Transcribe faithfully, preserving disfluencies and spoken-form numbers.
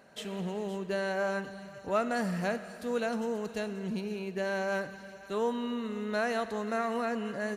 شهودا ومهدت له تمهيدا ثم يطمع أن